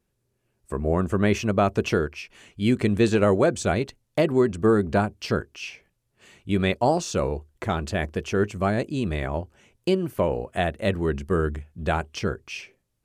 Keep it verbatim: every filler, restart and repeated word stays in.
For more information about the church, you can visit our website, edwardsburg dot church. You may also contact the church via email, info at edwardsburg dot church.